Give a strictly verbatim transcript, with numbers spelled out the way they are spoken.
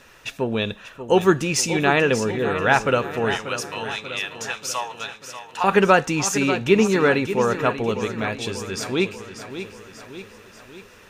win over D C United, and we're here to wrap it up for you. Talking about D C, getting you ready for a couple of big matches this week.